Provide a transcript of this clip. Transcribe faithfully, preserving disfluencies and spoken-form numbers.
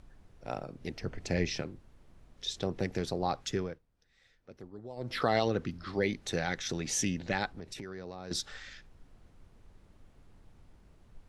uh, interpretation. Just don't think there's a lot to it. But the Rwanda trial, it'd be great to actually see that materialize.